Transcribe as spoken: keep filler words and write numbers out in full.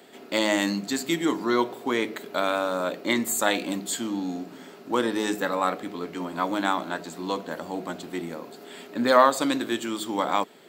and just give you a real quick uh, insight into what it is that a lot of people are doing. I went out and I just looked at a whole bunch of videos, and there are some individuals who are out